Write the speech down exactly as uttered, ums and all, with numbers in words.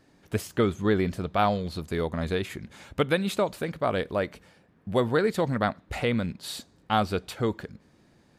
This goes really into the bowels of the organization. But then you start to think about it, like, we're really talking about payments as a token.